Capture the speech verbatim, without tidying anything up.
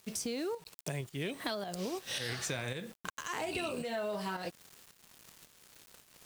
You too. Thank you. Hello. Very excited. I don't know how I